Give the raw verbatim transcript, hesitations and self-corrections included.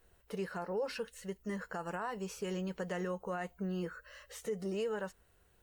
Три хороших цветных ковра висели неподалеку от них, стыдливо